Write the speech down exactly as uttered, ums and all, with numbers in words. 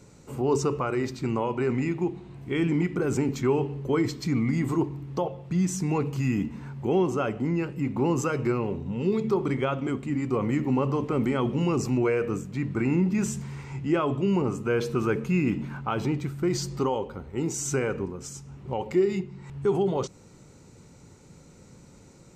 Força para este nobre amigo, ele me presenteou com este livro topíssimo aqui, Gonzaguinha e Gonzagão. Muito obrigado, meu querido amigo. Mandou também algumas moedas de brindes e algumas destas aqui a gente fez troca em cédulas, ok? Eu vou mostrar.